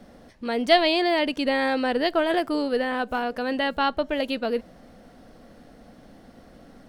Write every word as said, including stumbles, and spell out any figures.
மஞ்ச வெயில் அடிக்குதான், மருத குழலை கூவுதான், பார்க்க வந்த பாப்ப பிள்ளைக்கு பகுதி